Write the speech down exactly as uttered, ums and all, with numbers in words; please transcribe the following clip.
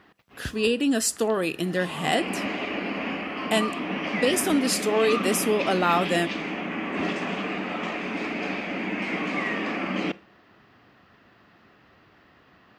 creating a story in their head. And based on the story, this will allow them